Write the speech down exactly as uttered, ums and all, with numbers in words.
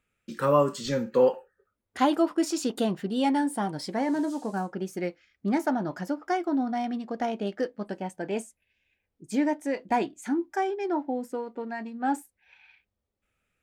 川内淳と介護福祉士兼フリーアナウンサーの柴山信子がお送りする皆様の家族介護のお悩みに答えていくポッドキャストです。じゅうがつだいさんかいめの放送となります。